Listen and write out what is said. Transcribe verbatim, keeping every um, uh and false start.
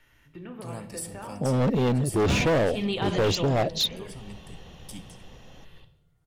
Or in the shell, because that's